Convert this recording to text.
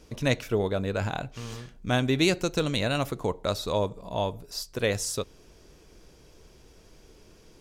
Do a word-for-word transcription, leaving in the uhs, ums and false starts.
knäckfrågan i det här. Mm. Men vi vet att telomererna förkortas av, av stress.